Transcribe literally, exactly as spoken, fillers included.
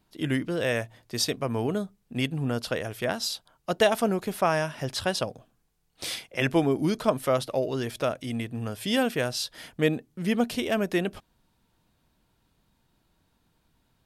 i løbet af december måned nitten treoghalvfjerds, og derfor nu kan fejre halvtreds år. Albummet udkom først året efter i nitten fireoghalvfjerds, men vi markerer med denne